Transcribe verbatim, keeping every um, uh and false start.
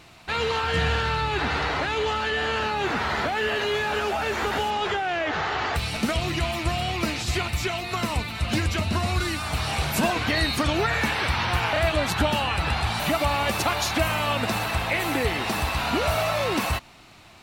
And one in! And one in! And Indiana wins the ball game! Know your role and shut your mouth, you jabroni! Float game for the win! Ayler's gone! Goodbye, touchdown, Indy! Woo!